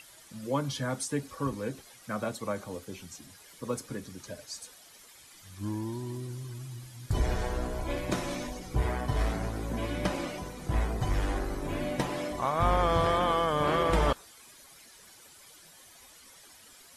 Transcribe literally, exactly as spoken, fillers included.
One chapstick per lip. Now that's what I call efficiency. But let's put it to the test. Ah.